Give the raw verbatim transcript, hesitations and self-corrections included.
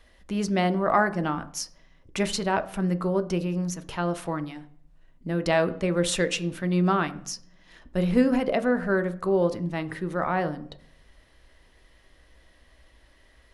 These men were Argonauts, drifted up from the gold diggings of California. No doubt they were searching for new mines, but who had ever heard of gold in Vancouver Island?